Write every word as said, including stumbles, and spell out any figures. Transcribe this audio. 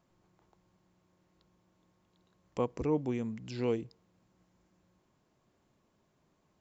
попробуем джой